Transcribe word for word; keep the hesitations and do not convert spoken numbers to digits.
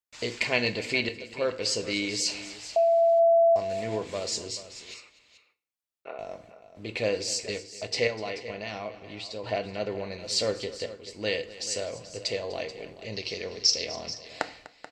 it kind of defeated the purpose of these on the newer buses, uh, because if a tail light went out, you still had another one in the circuit that was lit, so the tail light would indicator would stay on.